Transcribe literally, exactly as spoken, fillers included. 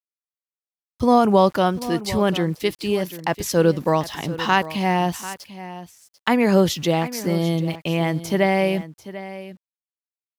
Hello and welcome to the two hundred fiftieth episode of the Brawl Time Podcast. I'm your host, Jackson, and today